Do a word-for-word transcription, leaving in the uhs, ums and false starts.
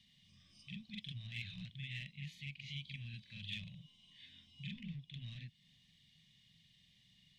जो कोई तुम्हारे हाथ में है इससे किसी की मदद कर जाओ। जो लोग तुम्हारे